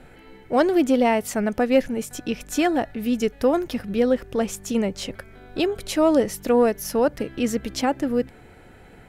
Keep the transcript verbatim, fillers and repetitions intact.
Он выделяется на поверхности их тела в виде тонких белых пластиночек. Им пчелы строят соты и запечатывают